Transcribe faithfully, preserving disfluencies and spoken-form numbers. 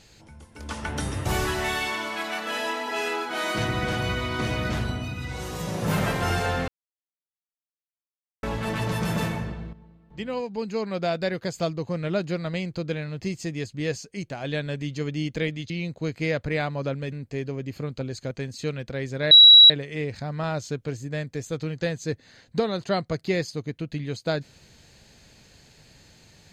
Di nuovo buongiorno da Dario Castaldo con l'aggiornamento delle notizie di S B S Italian di giovedì tredici cinque, che apriamo dal Mente, dove di fronte all'escalata tensione tra Israele e Hamas, il presidente statunitense Donald Trump ha chiesto che tutti gli ostaggi